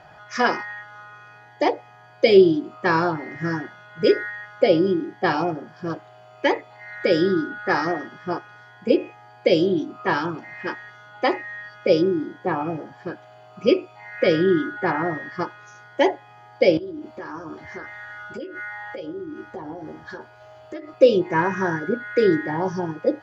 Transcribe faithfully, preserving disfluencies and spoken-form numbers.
ha tất tỳ tờ ha đít tỳ tờ ha tất tỳ tờ ha đít tỳ tờ ha tất tỳ tờ ha đít tỳ tờ ha tất tỳ tờ ha đít tỳ tờ ha tất tỳ tờ ha đít tỳ tờ ha tất